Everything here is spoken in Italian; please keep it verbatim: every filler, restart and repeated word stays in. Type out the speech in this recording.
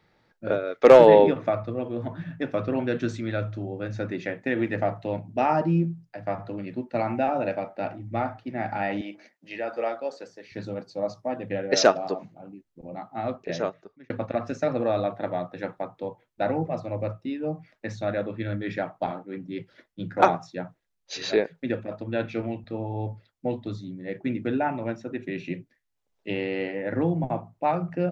Eh, però Io ho fatto proprio, io ho fatto proprio un viaggio simile al tuo, pensate, cioè, te quindi hai fatto Bari, hai fatto quindi tutta l'andata, l'hai fatta in macchina, hai girato la costa e sei sceso verso la Spagna per arrivare esatto, a, a Lisbona. Ah, ok. esatto. Invece ho fatto la stessa cosa però dall'altra parte, cioè ho fatto da Roma, sono partito e sono arrivato fino invece a Pag, quindi in Ah, Croazia. sì, sì. Quindi ho fatto un viaggio molto, molto simile. Quindi quell'anno, pensate, feci eh, Roma, Pag